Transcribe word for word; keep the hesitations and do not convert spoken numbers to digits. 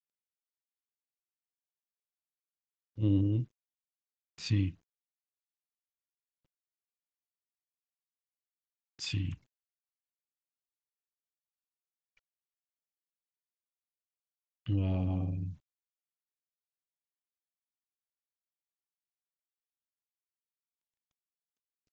Uhum. Sim, sim. Uau.